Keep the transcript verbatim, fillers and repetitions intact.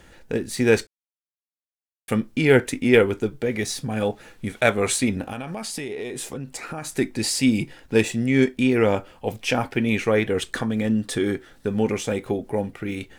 See this from ear to ear with the biggest smile you've ever seen. And I must say, it's fantastic to see this new era of Japanese riders coming into the Motorcycle Grand Prix